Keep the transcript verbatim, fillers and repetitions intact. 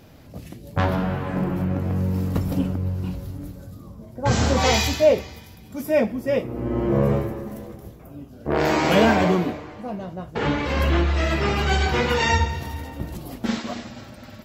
Pusing, pusing, pusing. Bayang I dulu. Nah, nah, nah.